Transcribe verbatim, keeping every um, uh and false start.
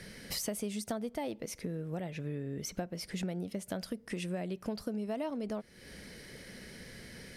Ça c'est juste un détail parce que voilà, je veux, c'est pas parce que je manifeste un truc que je veux aller contre mes valeurs, mais dans